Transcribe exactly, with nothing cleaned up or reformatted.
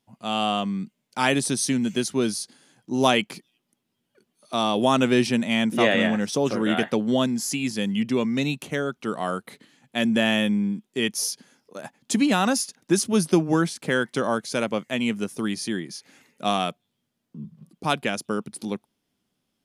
Um, I just assumed that this was like uh, WandaVision and Falcon yeah, yeah. and Winter Soldier, so where you get the one season, you do a mini character arc, and then it's... To be honest, this was the worst character arc setup of any of the three series. Uh, podcast burp, it's the